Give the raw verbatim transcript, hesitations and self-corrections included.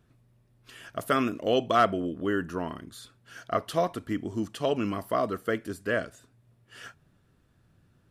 I found an old Bible with weird drawings. I've talked to people who've told me my father faked his death.